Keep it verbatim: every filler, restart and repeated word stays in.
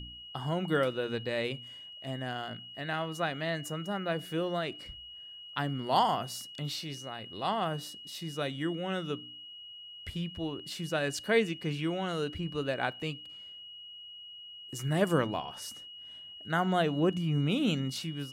a homegirl the other day, and um, and I was like, man, sometimes I feel like I'm lost. And she's like, lost? She's like, you're one of the people. She's like, it's crazy because you're one of the people that I think is never lost. And I'm like, what do you mean? And she was